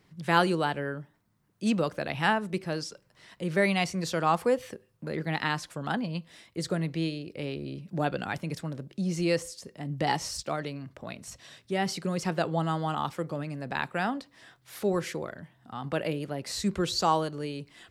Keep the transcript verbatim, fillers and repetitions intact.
value ladder ebook that I have, because a very nice thing to start off with that you're going to ask for money is going to be a webinar. I think it's one of the easiest and best starting points. Yes, you can always have that one-on-one offer going in the background for sure. Um, but a like super solidly